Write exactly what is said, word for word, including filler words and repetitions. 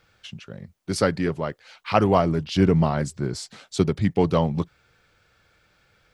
train. This idea of like, how do I legitimize this so that people don't look